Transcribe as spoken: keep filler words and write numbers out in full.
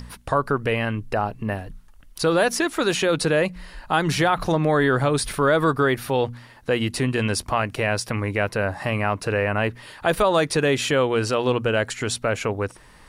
parker band dot net. So that's it for the show today. I'm Jacques Lamour, your host, forever grateful that you tuned in this podcast and we got to hang out today. And I, I felt like today's show was a little bit extra special with